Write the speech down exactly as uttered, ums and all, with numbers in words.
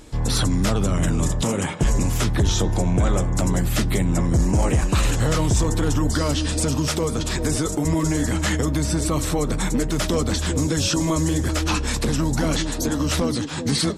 Essa merda é notória, não fiquei só como ela, também fiquei na memória. Eram só três lugares, cês gostodas, desse o meu nigga. Eu disse essa foda, mete todas, não deixe uma amiga. ah, Três lugares, três gostosas, disse